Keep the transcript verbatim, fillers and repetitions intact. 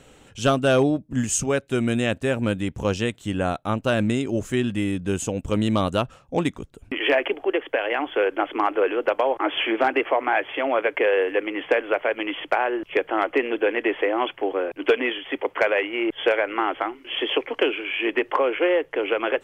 Jean Daou lui souhaite mener à terme des projets qu'il a entamés au fil des, de son premier mandat. On l'écoute. J'ai acquis beaucoup d'expérience dans ce mandat-là. D'abord, en suivant des formations avec euh, le ministère des Affaires municipales qui a tenté de nous donner des séances pour euh, nous donner des outils pour travailler sereinement ensemble. C'est surtout que j'ai des projets que j'aimerais